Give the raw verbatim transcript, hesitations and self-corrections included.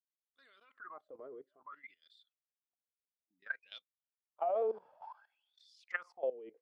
Anyway, that's pretty much all my weeks. What about you guys? Yeah, Cap. Oh, stressful week